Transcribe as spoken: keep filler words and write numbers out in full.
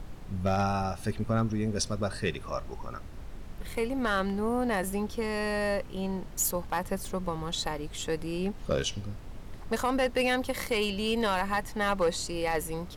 و فکر میکنم روی این قسمت باید خیلی کار بکنم. خیلی ممنون از اینکه این صحبتت رو با ما شریک شدی. خواهش میکنم. میخوام بهت بگم که خیلی ناراحت نباشی از این